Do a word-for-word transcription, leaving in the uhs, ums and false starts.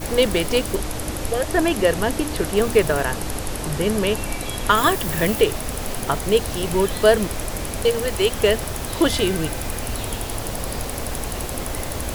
اپنے بیٹے کو موسم گرما کی چھٹیوں کے دوران دن میں آٹھ گھنٹے اپنے کی بورڈ پر ہوئے دیکھ کر خوشی ہوئی۔